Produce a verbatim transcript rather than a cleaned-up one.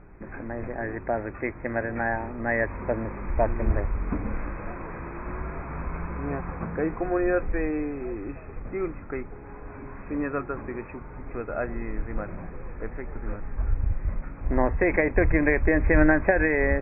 May ari pa repeti mari na na ya participation dai. Kai comunidad pe știu kai cine zalta pe că ciu da azi zimar. Perfect zimar. No sé, kai to kim de pensi mananchare